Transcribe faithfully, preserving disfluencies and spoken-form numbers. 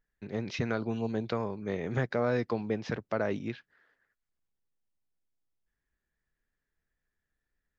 en, si en algún momento me, me acaba de convencer para ir.